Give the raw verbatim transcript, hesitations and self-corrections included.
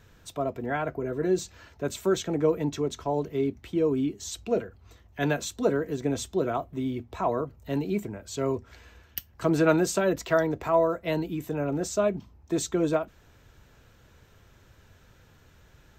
spot up in your attic, whatever it is, that's first going to go into what's called a P O E splitter. And that splitter is going to split out the power and the Ethernet. So comes in on this side, it's carrying the power and the Ethernet on this side. This goes out